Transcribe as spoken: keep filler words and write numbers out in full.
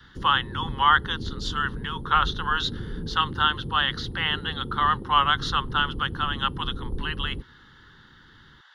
find new markets and serve new customers, sometimes by expanding a current product, sometimes by coming up with a completely